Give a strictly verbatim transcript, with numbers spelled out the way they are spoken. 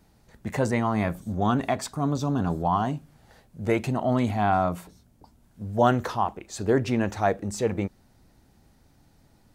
Because they only have one X chromosome and a Y, they can only have one copy. So their genotype, instead of being